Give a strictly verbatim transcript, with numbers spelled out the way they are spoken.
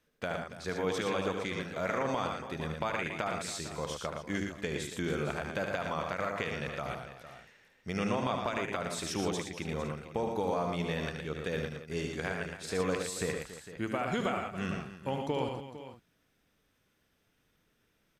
Se voisi olla jokin romanttinen paritanssi, koska yhteistyöllähän tätä maata rakennetaan. Minun oma paritanssisuosikkini on pogoaminen, joten eiköhän se ole se. Hyvä, hyvä. Mm. Onko